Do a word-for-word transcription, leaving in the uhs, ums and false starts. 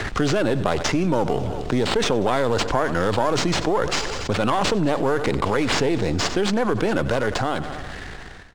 Presented by T-Mobile, the official wireless partner of Odyssey Sports. With an awesome network and great savings, there's never been a better time.